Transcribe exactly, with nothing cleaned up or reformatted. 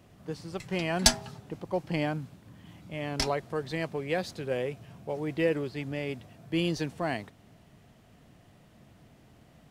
This is a pan, typical pan, and like for example yesterday what we did was we made beans and frank.